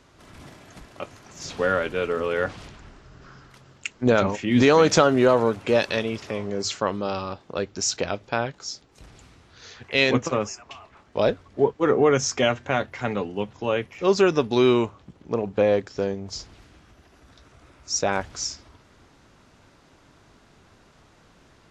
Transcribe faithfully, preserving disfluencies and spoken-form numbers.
I swear I did earlier. No, Confused the me. only time you ever get anything is from uh, like the scav packs. And what's a what? What what what does scav pack kind of look like? Those are the blue little bag things. Sacks.